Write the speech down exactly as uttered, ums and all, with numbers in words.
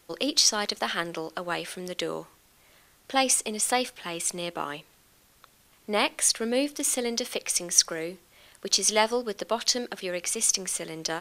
Pull each side of the handle away from the door. Place in a safe place nearby. Next, remove the cylinder fixing screw, which is level with the bottom of your existing cylinder,